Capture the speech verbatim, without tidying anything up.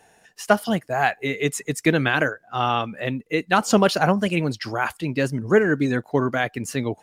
stuff like that. It, it's it's going to matter. Um, and it not so much. I don't think anyone's drafting Desmond Ridder to be their quarterback in single